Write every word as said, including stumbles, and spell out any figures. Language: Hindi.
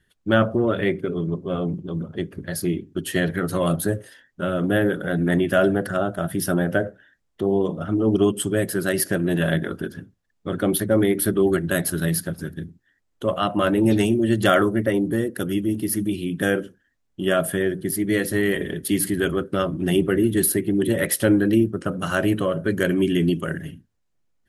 मैं आपको एक अ, एक ऐसी कुछ शेयर करता हूँ आपसे। अ, मैं नैनीताल में था काफी समय तक। तो हम लोग रोज सुबह एक्सरसाइज करने जाया करते थे, और कम से कम एक से दो घंटा एक्सरसाइज करते थे। तो आप मानेंगे नहीं, मुझे जाड़ों के टाइम पे कभी भी किसी भी हीटर या फिर किसी भी ऐसे चीज की जरूरत ना नहीं पड़ी जिससे कि मुझे एक्सटर्नली, मतलब बाहरी तौर पे गर्मी लेनी पड़ रही।